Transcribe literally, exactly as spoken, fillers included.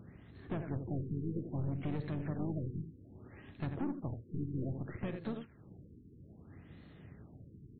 La frustración de corregir esta enfermedad. La culpa, dicen los expertos,